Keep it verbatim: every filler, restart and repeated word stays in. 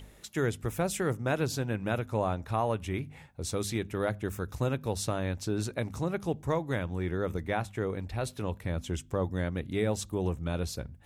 Is Professor of Medicine and Medical Oncology, Associate Director for Clinical Sciences, and Clinical Program Leader of the Gastrointestinal Cancers Program at Yale School of Medicine.